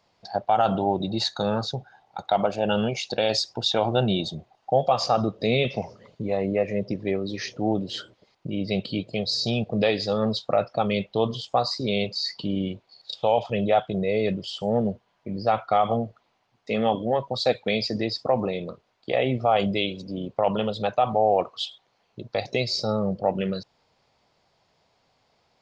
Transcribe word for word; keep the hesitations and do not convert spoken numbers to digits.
reparador, de descanso, acaba gerando um estresse para o seu organismo. Com o passar do tempo, e aí a gente vê os estudos, dizem que em cinco, dez anos, praticamente todos os pacientes que sofrem de apneia do sono, eles acabam tendo alguma consequência desse problema, que aí vai desde problemas metabólicos, hipertensão, problemas